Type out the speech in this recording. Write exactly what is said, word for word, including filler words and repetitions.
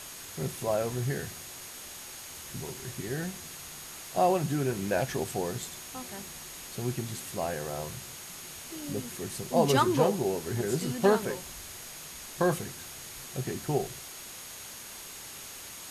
I'm going to fly over here. Come over here. Oh, I want to do it in a natural forest. Okay. So we can just fly around. Mm. Look for some... Oh, there's jungle. a jungle over here. Let's this is perfect. Jungle. Perfect. Okay, cool.